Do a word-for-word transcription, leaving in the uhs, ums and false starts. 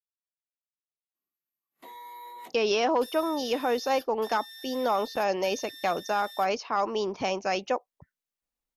爺爺好鍾意去西貢甲邊朗上里食油炸鬼炒麵艇仔粥